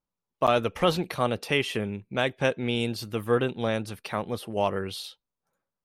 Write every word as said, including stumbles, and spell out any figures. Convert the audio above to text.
By the present connotation, Magpet means the verdant lands of countless waters.